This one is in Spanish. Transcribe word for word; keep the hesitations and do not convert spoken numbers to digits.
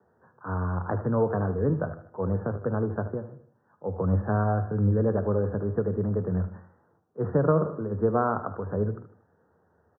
a, a ese nuevo canal de ventas, con esas penalizaciones o con esos niveles de acuerdo de servicio que tienen que tener. Ese error les lleva a, pues, a ir